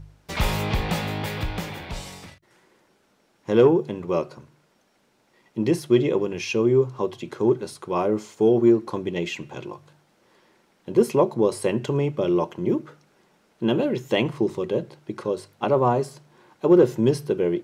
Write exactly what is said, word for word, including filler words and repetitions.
Hello and welcome. In this video I want to show you how to decode a Squire four-wheel combination padlock. And this lock was sent to me by LockNoob, and I'm very thankful for that, because otherwise I would have missed a very